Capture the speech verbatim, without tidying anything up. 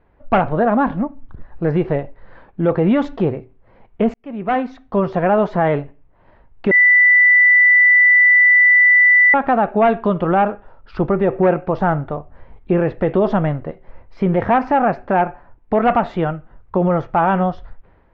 para poder amar, ¿no? Les dice, lo que Dios quiere es que viváis consagrados a Él, que a cada cual controlar su propio cuerpo santo y respetuosamente, sin dejarse arrastrar por la pasión como los paganos